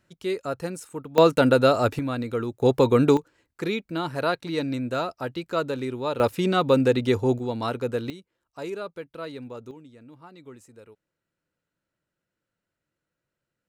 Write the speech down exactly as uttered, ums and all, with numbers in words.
ಈಕೆ Athens football ತಂಡದ ಅಭಿಮಾನಿಗಳು ಕೋಪಗೊಂಡು, ಕ್ರೀಟ್ನ ಹೆರಾಕ್ಲಿಯನ್ನಿಂದ ಅಟಿಕಾದಲ್ಲಿರುವ ರಫೀನಾ ಬಂದರಿಗೆ ಹೋಗುವ ಮಾರ್ಗದಲ್ಲಿ ಐರಾಪೆಟ್ರಾ ಎಂಬ ದೋಣಿಯನ್ನು ಹಾನಿಗೊಳಿಸಿದರು.